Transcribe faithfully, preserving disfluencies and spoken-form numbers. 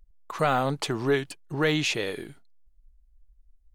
crown to root ratio.